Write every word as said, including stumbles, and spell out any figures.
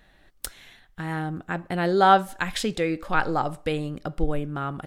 Um, I, and I love, actually do quite love being a boy mum.